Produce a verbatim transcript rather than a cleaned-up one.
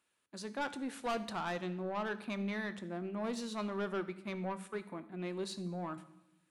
As it got to be flood tide and the water came nearer to them, noises on the river became more frequent, and they listened more.